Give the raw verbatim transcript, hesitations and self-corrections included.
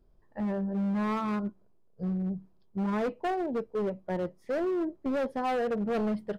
на майку, яку я перед цим я згадувала, робила майстер